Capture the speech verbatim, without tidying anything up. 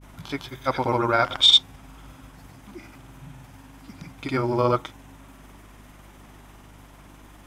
Take a couple of reps. Give a look.